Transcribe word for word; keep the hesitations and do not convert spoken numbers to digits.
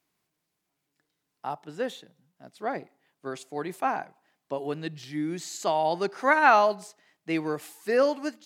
Opposition. That's right. Verse forty-five. But when the Jews saw the crowds, they were filled with